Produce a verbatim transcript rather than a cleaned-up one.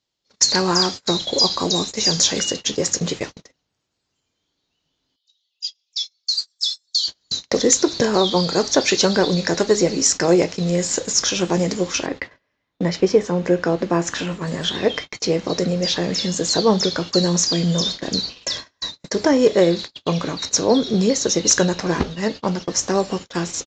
Powstała w roku około tysiąc sześćset trzydziestym dziewiątym. Turystów do Wągrowca przyciąga unikatowe zjawisko, jakim jest skrzyżowanie dwóch rzek. Na świecie są tylko dwa skrzyżowania rzek, gdzie wody nie mieszają się ze sobą, tylko płyną swoim nurtem. Tutaj w Wągrowcu nie jest to zjawisko naturalne, ono powstało podczas